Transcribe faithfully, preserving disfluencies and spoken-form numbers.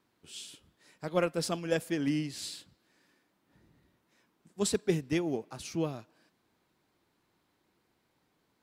Agora está essa mulher feliz. Você perdeu a sua